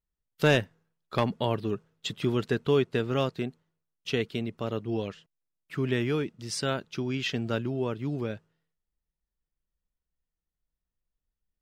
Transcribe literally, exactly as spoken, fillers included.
The, kam ardhur që t'ju vërtetoj të vratin që e keni paraduar. T'ju lejoj disa që u ishin ndaluar juve.